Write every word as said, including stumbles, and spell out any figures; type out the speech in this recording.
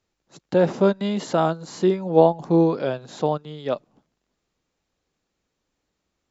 Stefanie Sun Sim Wong Hoo and Sonny Yap